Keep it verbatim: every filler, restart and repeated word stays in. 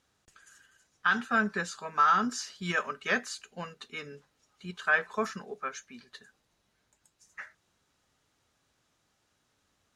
Anfang des Romans "Hier und Jetzt" und in "Die Dreigroschenoper" spielte.